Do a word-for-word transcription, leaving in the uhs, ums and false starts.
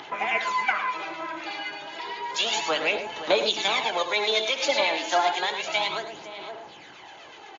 Gee, Squidward, maybe Santa will bring me a dictionary so I can understand what...